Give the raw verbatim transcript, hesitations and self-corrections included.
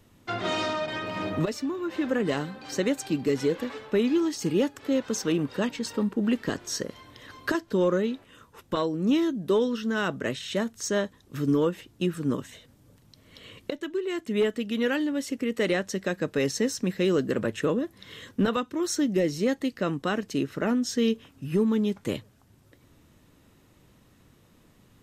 восьмого февраля в советских газетах появилась редкая по своим качествам публикация, к которой вполне должно обращаться вновь и вновь. Это были ответы генерального секретаря ЦК КПСС Михаила Горбачева на вопросы газеты Компартии Франции «Юманите».